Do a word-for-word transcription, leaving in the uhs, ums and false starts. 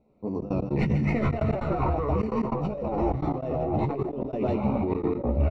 like, like